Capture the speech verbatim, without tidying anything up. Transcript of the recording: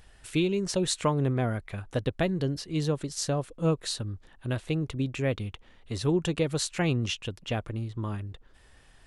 feeling so strong in America that dependence is of itself irksome and a thing to be dreaded, is altogether strange to the Japanese mind.